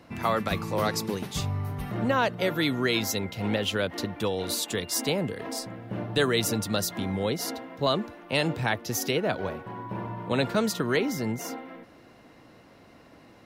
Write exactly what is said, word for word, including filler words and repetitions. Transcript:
powered by Clorox Bleach. Not every raisin can measure up to Dole's strict standards. Their raisins must be moist, plump, and packed to stay that way. When it comes to raisins,